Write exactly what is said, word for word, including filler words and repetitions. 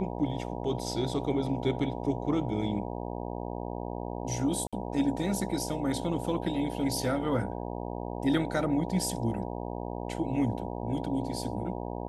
político pode ser, só que ao mesmo tempo ele procura ganho. Justo, ele tem essa questão, mas quando eu falo que ele é influenciável, é... Ele é um cara muito inseguro. Tipo, muito, muito, muito inseguro.